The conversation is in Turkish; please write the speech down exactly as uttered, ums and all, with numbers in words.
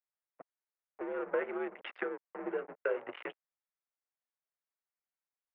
Bilmiyorum, belki böyle diksiyon biraz daha iyileşir.